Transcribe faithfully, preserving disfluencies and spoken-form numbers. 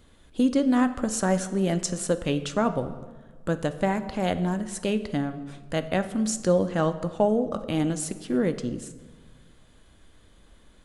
He did not precisely anticipate trouble, but the fact had not escaped him that Ephraim still held the whole of Anna's securities.